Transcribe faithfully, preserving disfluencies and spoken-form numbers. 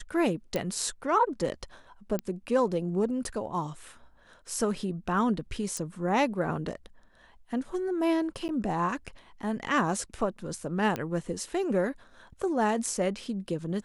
scraped and scrubbed it, but the gilding wouldn't go off. So he bound a piece of rag round it, and when the man came back and asked what was the matter with his finger, the lad said he'd given it